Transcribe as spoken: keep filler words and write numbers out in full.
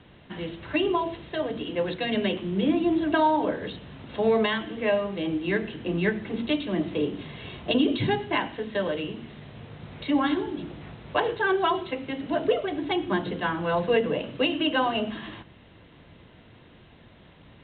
this primo facility that was going to make millions of dollars for Mountain Grove and your, in your constituency, and you took that facility to Wyoming. What if Don Wells took this? We wouldn't think much of Don Wells, would we? We'd be going,